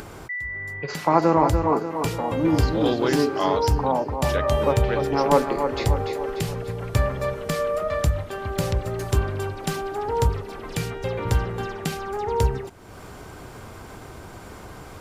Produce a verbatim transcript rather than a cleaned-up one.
His father also always asks Jack but never did.